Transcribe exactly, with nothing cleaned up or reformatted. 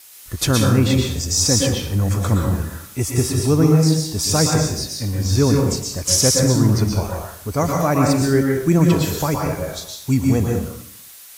Determination is essential in overcoming them. It's this willingness, decisiveness, and resilience that sets Marines apart. With our fighting spirit, we don't just fight battles, we win them.